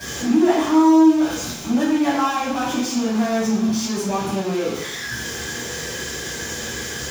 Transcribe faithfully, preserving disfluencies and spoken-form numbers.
You at home, living your life, watching she and hers, and she was walking with